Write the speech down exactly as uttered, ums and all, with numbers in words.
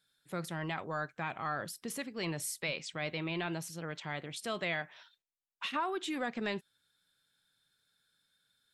folks in our network that are specifically in this space, right? They may not necessarily retire. They're still there. How would you recommend